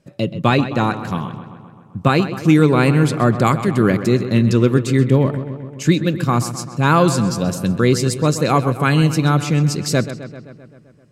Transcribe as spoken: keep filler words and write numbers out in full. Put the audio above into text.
at Byte dot com. Byte clear aligners are doctor-directed and delivered to your door. Treatment costs thousands less than braces, plus they offer financing options, except...